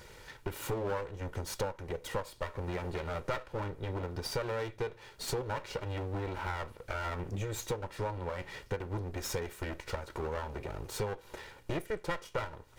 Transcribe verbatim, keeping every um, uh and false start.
before you can start to get thrust back on the engine. And at that point you will have decelerated so much and you will have um, used so much runway that it wouldn't be safe for you to try to go around again. So if you touch down